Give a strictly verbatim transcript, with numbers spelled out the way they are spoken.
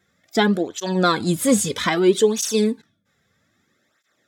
占卜中呢，以自己牌为中心，